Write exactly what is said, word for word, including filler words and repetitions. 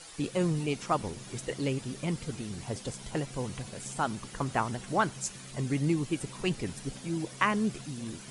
The only trouble is that Lady Enterdean has just telephoned to her son to come down at once and renew his acquaintance with you and Eve.